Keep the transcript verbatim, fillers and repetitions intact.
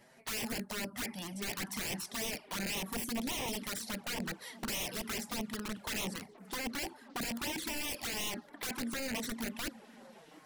হয়তো থাকে যে আচ্ছা আজকে আমরা অফিসে গেলে এই কাজটা করবো বা এই কাজটা ইমপ্লিমেন্ট করা যায়, কিন্তু যখন সে টপিক জেনে বসে থাকে